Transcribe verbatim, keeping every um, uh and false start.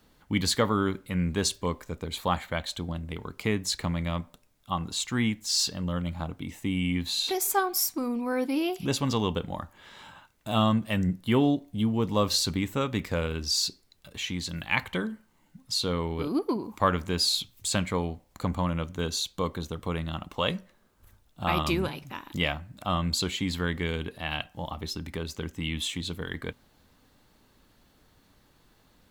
We discover in this book that there's flashbacks to when they were kids coming up on the streets and learning how to be thieves. This sounds swoon-worthy. This one's a little bit more. Um, and you'll you would love Sabitha because she's an actor. So Ooh. Part of this central component of this book is they're putting on a play. Um, I do like that. Yeah. Um, so she's very good at, well, obviously because they're thieves, she's a very good